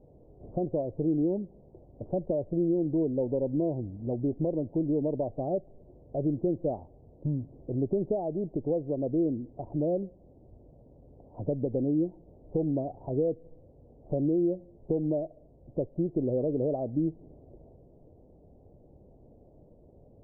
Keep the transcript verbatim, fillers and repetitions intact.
خمسة وعشرين يوم. ال خمسة وعشرين يوم دول لو ضربناهم، لو بيتمرن كل يوم اربع ساعات ادي مئتين ساعه. ال مئتين ساعه دي بتتوزع ما بين احمال، حاجات بدنيه، ثم حاجات فنيه، ثم تكتيك اللي هي الراجل هيلعب بيه.